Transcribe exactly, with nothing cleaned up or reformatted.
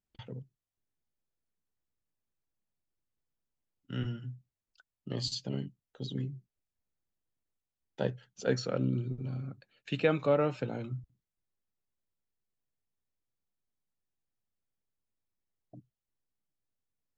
امم ماشي تمام كوزمين. طيب أسألك سؤال، آه، في كام قارة في العالم؟